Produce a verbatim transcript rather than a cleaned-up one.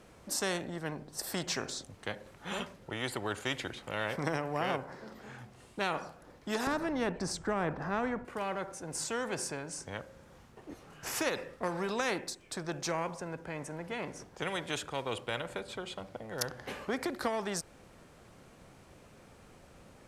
say even features. Okay. We use the word features. All right. Wow. Good. Now, you haven't yet described how your products and services yep. fit or relate to the jobs and the pains and the gains. Didn't we just call those benefits or something? Or we could call these